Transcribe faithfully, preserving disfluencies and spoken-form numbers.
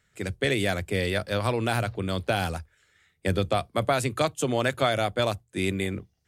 pelin jälkeen ja, ja haluan nähdä, kun ne on täällä. Ja tota, mä pääsin katsomaan, eka erää pelattiin, niin